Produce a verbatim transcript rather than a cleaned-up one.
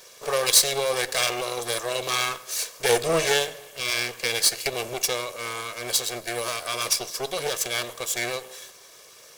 progresivo de Carlos, de Roma, de Duye, eh, que le exigimos mucho eh, en ese sentido, ha, ha dado sus frutos y al final hemos conseguido